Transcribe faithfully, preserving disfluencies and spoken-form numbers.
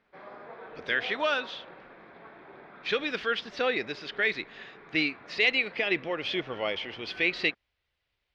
But there she was. She'll be the first to tell you this is crazy. The San Diego County Board of Supervisors was facing